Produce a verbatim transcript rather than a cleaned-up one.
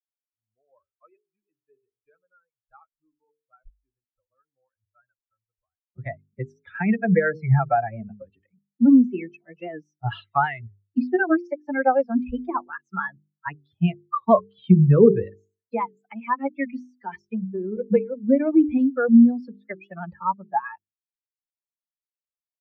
more. All you have to do is visit gemini.google slash students to learn more and sign up. Terms apply. Okay, it's kind of embarrassing how bad I am at budgeting. Let me see your charges. Ugh, fine. You spent over six hundred dollars on takeout last month. I can't cook. You know this. Yes, I have had your disgusting food, but you're literally paying for a meal subscription on top of that.